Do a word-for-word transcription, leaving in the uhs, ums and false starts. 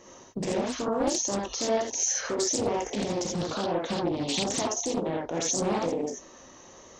Therefore, subjects who select and identify color combinations have similar personalities.